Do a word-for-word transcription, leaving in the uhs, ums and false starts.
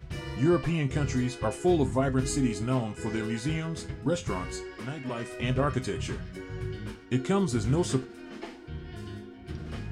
European countries are full of vibrant cities known for their museums, restaurants, nightlife, and architecture. It comes as no surprise